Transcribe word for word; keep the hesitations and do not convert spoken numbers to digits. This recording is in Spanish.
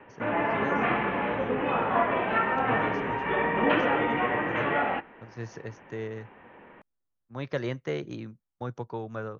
esas energías, pero bueno, eso después, después se pone fuerte, ¿verdad? Entonces, este, muy caliente y muy poco húmedo